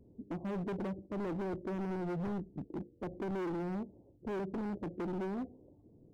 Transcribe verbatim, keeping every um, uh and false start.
हर जो ब्रश पर लगे होते हैं मैंने वही पत्ते ले लिए हैं, थोड़े से मैंने पत्ते लिए हैं